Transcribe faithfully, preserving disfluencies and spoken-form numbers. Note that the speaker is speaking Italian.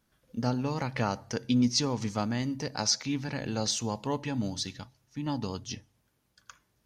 Da allora Kat iniziò vivamente a scrivere la sua propria musica, fino ad oggi.